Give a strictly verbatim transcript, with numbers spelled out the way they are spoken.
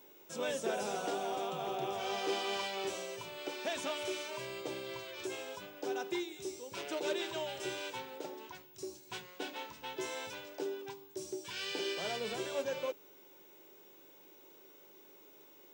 Eso estará. Eso para ti, con mucho cariño. Para los amigos de todo.